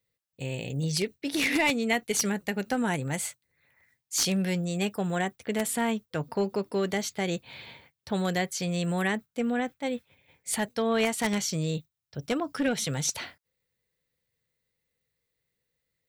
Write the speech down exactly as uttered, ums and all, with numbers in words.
えー、にじゅっぴきぐらいになってしまったこともあります。新聞に猫もらってくださいと広告を出したり、友達にもらってもらったり、里親探しにとても苦労しました。